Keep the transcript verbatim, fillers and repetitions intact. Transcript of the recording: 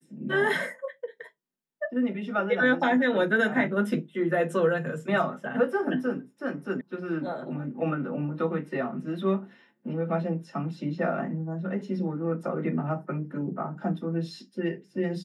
No，就是你必须把这两个。你会发现我真的太多情绪在做任何事情。没有，可是这很正，这很正，就是我们、嗯、我们我们都会这样，只是说你会发现长期下来，你会发现说，哎、欸，其实我如果早一点把它分割，把它看作是这这件事